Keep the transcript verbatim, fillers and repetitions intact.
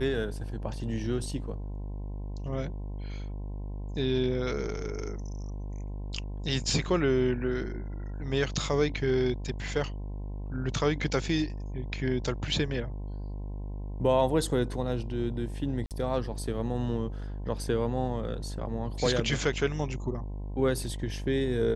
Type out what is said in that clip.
euh, ça fait partie du jeu aussi, quoi. Ouais. Et euh... et c'est quoi le, le, le meilleur travail que t'aies pu faire? Le travail que t'as fait et que t'as le plus aimé là? Bah en vrai sur les tournages de, de films et cetera genre c'est vraiment mon, genre c'est vraiment euh, c'est vraiment C'est ce que incroyable. tu fais actuellement du coup là. Ouais c'est ce que je fais. euh,